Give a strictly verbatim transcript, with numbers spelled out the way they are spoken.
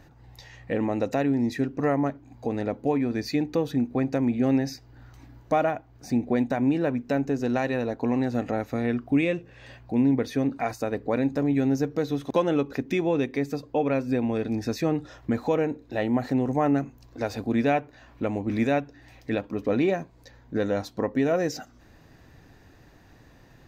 El mandatario inició el programa con el apoyo de ciento cincuenta millones para cincuenta mil habitantes del área de la colonia San Rafael Curiel, con una inversión hasta de cuarenta millones de pesos, con el objetivo de que estas obras de modernización mejoren la imagen urbana, la seguridad, la movilidad y la plusvalía de las propiedades.